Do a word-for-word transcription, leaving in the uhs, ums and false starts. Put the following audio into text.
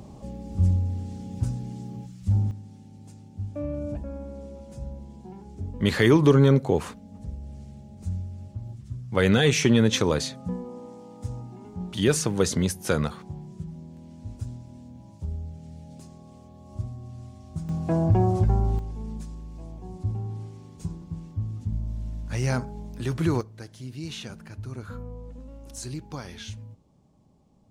Михаил Дурненков. Война еще не началась. Пьеса в восьми сценах. А я люблю вот такие вещи, от которых залипаешь.